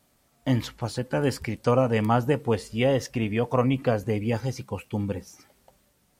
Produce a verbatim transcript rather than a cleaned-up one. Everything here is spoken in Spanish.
En su faceta de escritora, además de poesía, escribió crónicas de viajes y costumbres.